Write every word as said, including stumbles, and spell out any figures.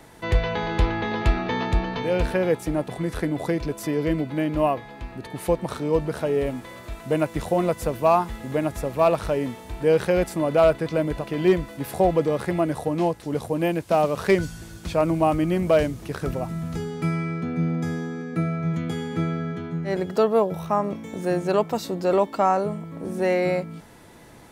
דרך ארץ הינה תוכנית חינוכית לצעירים ובני נוער בתקופות מכריעות בחייהם, בין התיכון לצבא ובין הצבא לחיים. דרך ארץ נועדה לתת להם את הכלים לבחור בדרכים הנכונות ולכונן את הערכים שאנו מאמינים בהם כחברה. לגדול ברוחם זה, זה לא פשוט, זה לא קל, זה